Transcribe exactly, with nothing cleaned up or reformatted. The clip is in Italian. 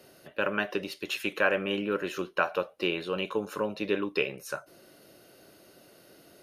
permette di specificare meglio il risultato atteso nei confronti dell'utenza.